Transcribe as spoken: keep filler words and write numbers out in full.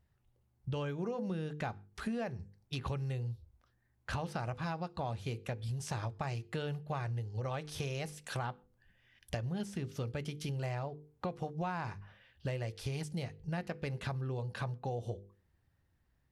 โดยร่วมมือกับเพื่อนอีกคนหนึ่งเขาสารภาพว่าก่อเหตุกับหญิงสาวไปเกินกว่าหนึ่งร้อยเคสครับแต่เมื่อสืบสวนไปจริงๆแล้วก็พบว่าหลายๆเคสเนี่ยน่าจะเป็นคำลวงคำโกหก